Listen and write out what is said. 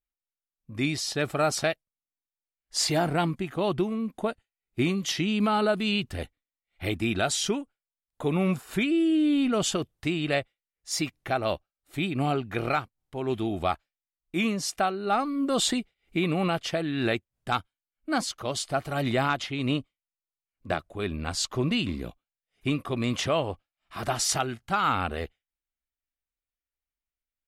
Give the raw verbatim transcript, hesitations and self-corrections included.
Disse fra sé. Si arrampicò dunque in cima alla vite e di lassù, con un filo sottile, si calò fino al grappolo d'uva, installandosi in una celletta nascosta tra gli acini. Da quel nascondiglio incominciò ad assaltare